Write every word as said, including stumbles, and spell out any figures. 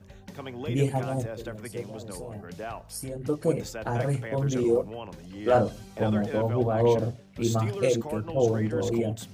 coming late in the contest after the game was no longer a doubt. With the setback, the Panthers are oh and one on the year. In other N F L action, the Steelers, Cardinals, Raiders, Colts,